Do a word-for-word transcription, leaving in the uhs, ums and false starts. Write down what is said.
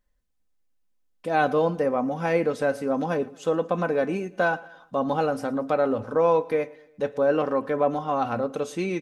¿Que ¿A dónde vamos a ir? O sea, si vamos a ir solo para Margarita, vamos a lanzarnos para Los Roques, después de Los Roques vamos a bajar a otro sitio.